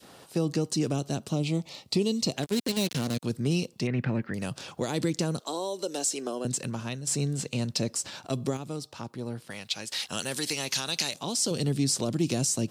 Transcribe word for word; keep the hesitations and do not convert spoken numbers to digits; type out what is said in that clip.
feel guilty about that pleasure? Tune in to Everything Iconic with me, Danny Pellegrino, where I break down all the messy moments and behind-the-scenes antics of Bravo's popular franchise. On Everything Iconic, I also interview celebrity guests like